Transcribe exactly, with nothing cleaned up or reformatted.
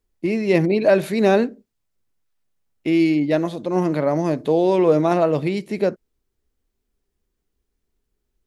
y diez mil al final y ya nosotros nos encargamos de todo lo demás, la logística.